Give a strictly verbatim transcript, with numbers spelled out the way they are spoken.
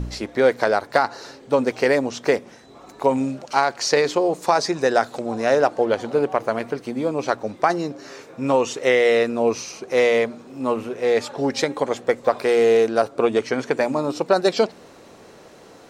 municipio de Calarcá, donde queremos que con acceso fácil de la comunidad y de la población del departamento del Quindío nos acompañen, nos, eh, nos, eh, nos eh, escuchen con respecto a que las proyecciones que tenemos en nuestro plan de acción.